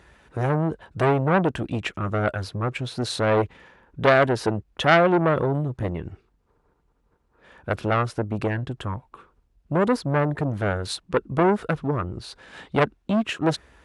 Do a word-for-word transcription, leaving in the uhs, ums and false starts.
Then they nodded to each other as much as to say, "That is entirely my own opinion." At last they began to talk, not as men converse, but both at once, yet each listened